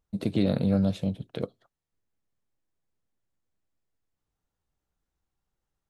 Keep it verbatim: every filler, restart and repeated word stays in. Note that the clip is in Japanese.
的だね、いろんな人にとっては。